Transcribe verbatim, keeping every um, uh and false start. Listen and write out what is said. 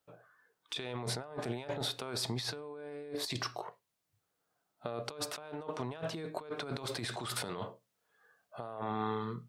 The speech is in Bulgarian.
че емоционална интелигентност в този смисъл е всичко. А, тоест това е едно понятие, което е доста изкуствено. Ам,